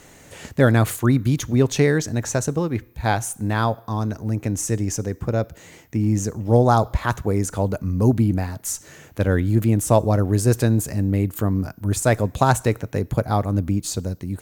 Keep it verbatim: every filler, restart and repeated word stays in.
There are now free beach wheelchairs and accessibility paths now on Lincoln City. So they put up these rollout pathways called Moby mats that are U V and saltwater resistance and made from recycled plastic that they put out on the beach so that you